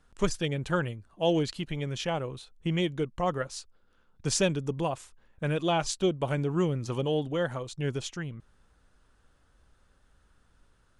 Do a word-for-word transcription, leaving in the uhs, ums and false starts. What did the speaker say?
Twisting and turning, always keeping in the shadows, he made good progress, descended the bluff, and at last stood behind the ruins of an old warehouse near the stream.